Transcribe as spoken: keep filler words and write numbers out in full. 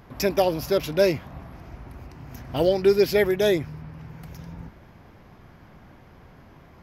ten thousand steps a day. I won't do this every day.